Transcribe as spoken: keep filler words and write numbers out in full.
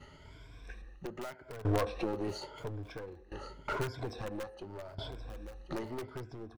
The blackbird watched all this from the tree, twisting its head left and right, making a prisoner